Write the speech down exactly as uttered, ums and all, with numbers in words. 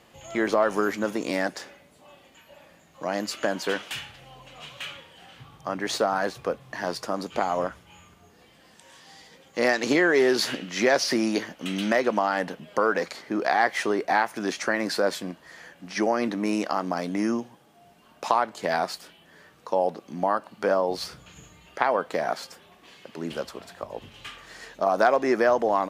Here's our version of the Ant. Ryan Spencer. Undersized, but has tons of power. And here is Jesse Megamind Burdick, who actually, after this training session, joined me on my new podcast called Mark Bell's Powercast. I believe that's what it's called. Uh, that'll be available on